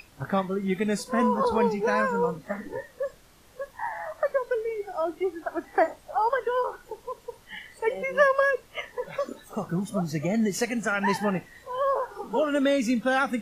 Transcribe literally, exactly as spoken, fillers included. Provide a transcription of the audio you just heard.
I can't believe you're going to spend the twenty thousand oh, on that. I can't believe it. Oh, Jesus, that was best. Oh, my God. Thank you so much. I've got goosebumps again. The second time this morning. What an amazing play. I think